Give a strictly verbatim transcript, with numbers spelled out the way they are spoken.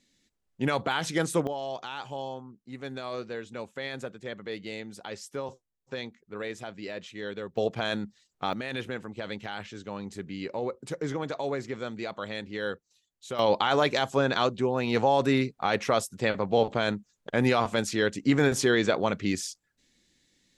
you know, back's against the wall at home, even though there's no fans at the Tampa Bay games. I still think the Rays have the edge here. Their bullpen uh, management from Kevin Cash is going to be oh, is going to always give them the upper hand here. So I like Eflin outdueling Eovaldi. I trust the Tampa bullpen and the offense here to even the series at one apiece.